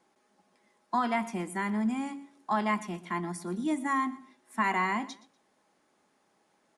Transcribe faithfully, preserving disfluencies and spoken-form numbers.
آلت زنانه، آلت تناسلی زن، فرج